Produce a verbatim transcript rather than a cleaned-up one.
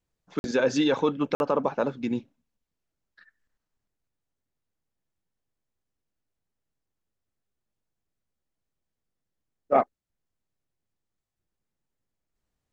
في الزقازيق ياخد له تلاتة اربعة آلاف جنيه. صح.